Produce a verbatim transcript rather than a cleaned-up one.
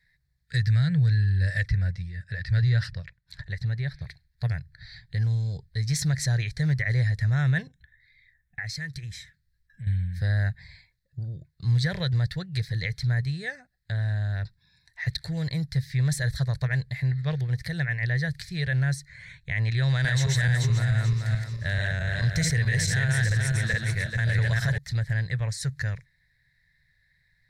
إدمان والاعتمادية؟ الاعتمادية أخطر. الاعتمادية أخطر طبعا، لأنه جسمك صار يعتمد عليها تماما عشان تعيش. مم. فمجرد ما توقف الاعتمادية آه حتكون أنت في مسألة خطر. طبعا إحنا برضو بنتكلم عن علاجات كثير. الناس يعني اليوم أنا أشوف آه منتشرة بالناس، أنا لو أخذت مثلا إبرة السكر